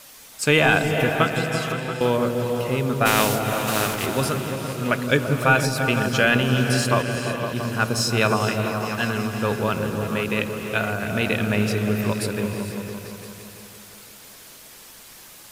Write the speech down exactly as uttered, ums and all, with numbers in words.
So yeah, the Bungie came about, um, it wasn't, like OpenFaz has been a journey to start, you can have a C L I, and then we built one and we made it, uh, made it amazing with lots of info.